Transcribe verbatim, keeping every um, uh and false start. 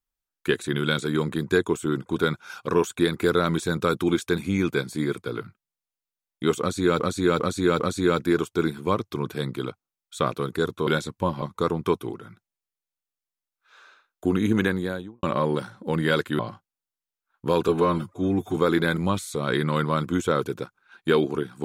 Keksin yleensä jonkin tekosyyn, kuten roskien keräämisen tai tulisten hiilten siirtelyn. Jos asiaa, asiaa, asiaa, asiaa tiedusteli varttunut henkilö, saatoin kertoa yleensä paha karun totuuden. Kun ihminen jää junan alle, on jälkiä. Valtavan kulkuvälineen massaa ei noin vain pysäytetä, ja uhri